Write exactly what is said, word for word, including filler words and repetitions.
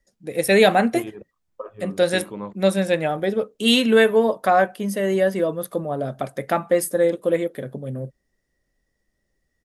de ese diamante. Sí, yo sí Entonces conozco. nos enseñaban béisbol y luego cada quince días íbamos como a la parte campestre del colegio, que era como en